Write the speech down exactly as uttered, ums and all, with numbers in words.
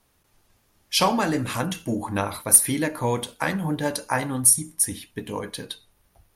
Schau mal im Handbuch nach, was Fehlercode einhunderteinundsiebzig bedeutet.